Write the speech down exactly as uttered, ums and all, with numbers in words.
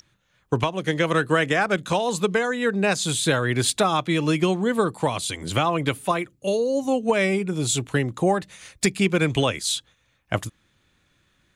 Republican Governor Greg Abbott calls the barrier necessary to stop illegal river crossings, vowing to fight all the way to the Supreme Court to keep it in place. After